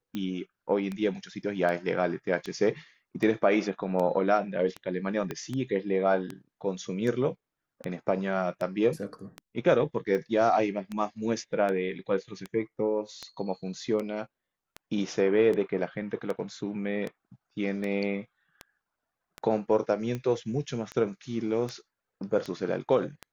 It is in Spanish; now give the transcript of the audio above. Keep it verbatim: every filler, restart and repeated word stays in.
y hoy en día en muchos sitios ya es legal el T H C. Y tienes países como Holanda, Bélgica, Alemania, donde sí que es legal consumirlo, en España también. Exacto. Y claro, porque ya hay más, más muestra de cuáles son los efectos, cómo funciona, y se ve de que la gente que lo consume tiene comportamientos mucho más tranquilos versus el alcohol.